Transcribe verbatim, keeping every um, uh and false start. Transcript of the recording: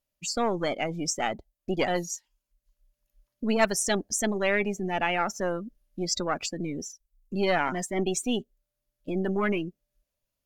soul lit, as you said, because yes. we have a sim- similarities in that I also used to watch the news. Yeah. M S N B C in the morning.